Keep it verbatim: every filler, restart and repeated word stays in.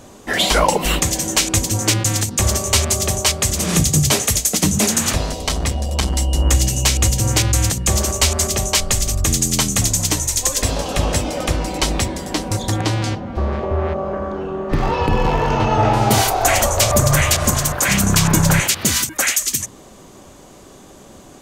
yourself.